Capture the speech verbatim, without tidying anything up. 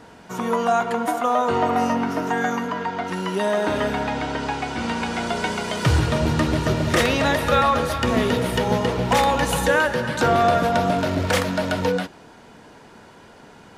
Feel like I'm floating through the air. The pain I felt is paid for, all is said and done.